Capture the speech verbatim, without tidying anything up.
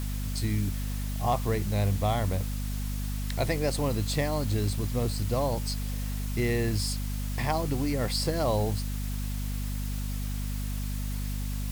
to operate in that environment. I think that's one of the challenges with most adults, is how do we ourselves